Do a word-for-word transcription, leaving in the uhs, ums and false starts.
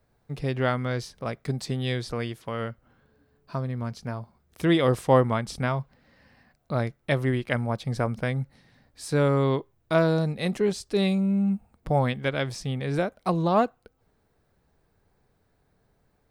K-dramas like continuously for how many months now? Three or four months now. Like every week I'm watching something. So an interesting point that I've seen is that a lot